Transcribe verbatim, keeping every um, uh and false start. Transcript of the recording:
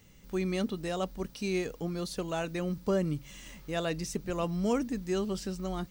depoimento dela porque o meu celular deu um pane. E ela disse, pelo amor de Deus, vocês não